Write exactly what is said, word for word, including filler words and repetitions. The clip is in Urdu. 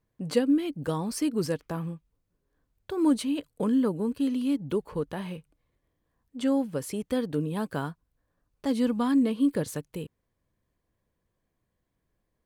جب میں گاؤں سے گزرتا ہوں تو مجھے ان لوگوں کے لیے دکھ ہوتا ہے جو وسیع تر دنیا کا تجربہ نہیں کر سکتے۔